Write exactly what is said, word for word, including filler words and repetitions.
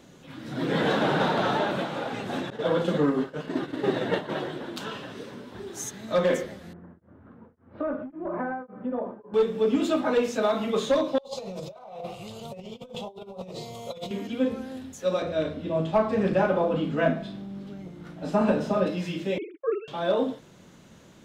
Okay. So if you have, you know, with, with Yusuf alayhi salam, he was so close to his dad that he even told him what his, like, he even, like, uh, you know, talked to his dad about what he dreamt. It's not, it's not an easy thing. Child.